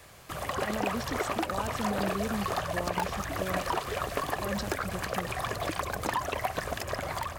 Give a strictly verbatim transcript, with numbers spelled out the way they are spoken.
einer der wichtigsten Orte in meinem Leben geworden. Ich habe dort Freundschaften geknüpft.